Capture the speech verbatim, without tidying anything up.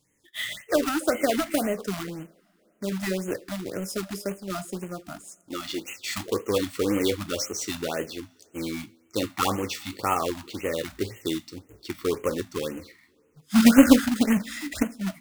Eu gosto até do panetone. Meu Deus, eu sou a pessoa que gosta de uva-passa. Não, gente, chocotone foi um erro da sociedade em tentar modificar algo que já era perfeito, que foi o panetone.